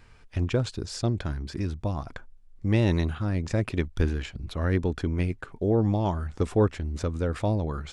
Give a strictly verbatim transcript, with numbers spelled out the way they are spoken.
And justice sometimes is bought. Men in high executive positions are able to make or mar the fortunes of their followers.